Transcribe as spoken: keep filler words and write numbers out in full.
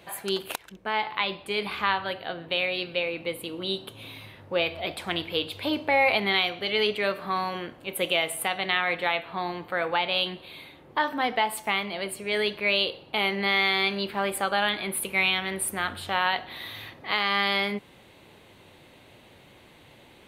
last week, but I did have like a very, very busy week with a twenty page paper, and then I literally drove home. It's like a seven hour drive home for a wedding of my best friend. It was really great, and then you probably saw that on Instagram and Snapchat. And